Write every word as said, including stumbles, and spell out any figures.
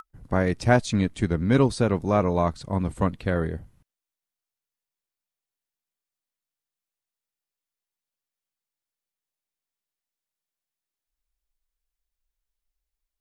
by attaching it to the middle set of ladder locks on the front carrier.